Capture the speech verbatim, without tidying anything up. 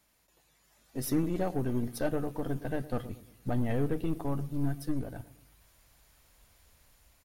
Ezin dira gure biltzar orokorretara etorri, baina eurekin koordinatzen gara.